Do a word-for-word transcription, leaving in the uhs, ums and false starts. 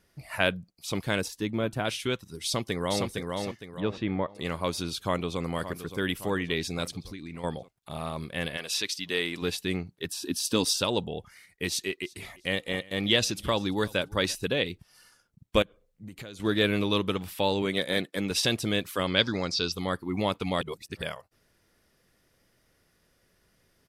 had some kind of stigma attached to it, that there's something wrong, something wrong, something wrong. You'll see more, you know, houses, condos on the market for thirty, forty days, and that's completely normal. Um, and, and a sixty day listing, it's, it's still sellable. It's, it, it, and, and yes, it's probably worth that price today, but because we're getting a little bit of a following, and, and the sentiment from everyone says the market, we want the market to stick down.